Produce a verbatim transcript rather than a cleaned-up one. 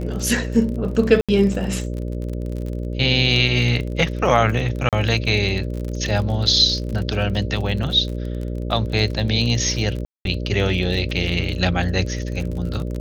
menos. ¿O tú qué piensas? Eh, es probable, es probable que seamos naturalmente buenos, aunque también es cierto y creo yo de que la maldad existe en el mundo.